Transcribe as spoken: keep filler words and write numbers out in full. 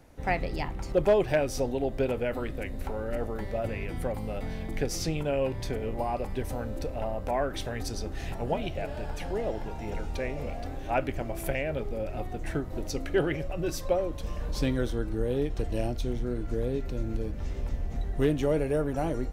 private yacht. The boat has a little bit of everything for everybody, from the casino to a lot of different uh, bar experiences, and, and why you have been thrilled with the entertainment. I've become a fan of the of the troupe that's appearing on this boat. Singers were great, the dancers were great, and uh, we enjoyed it every night. We